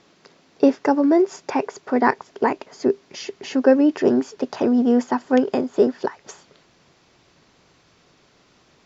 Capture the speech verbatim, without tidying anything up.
if governments tax products like su sugary drinks they can reduce suffering and save lives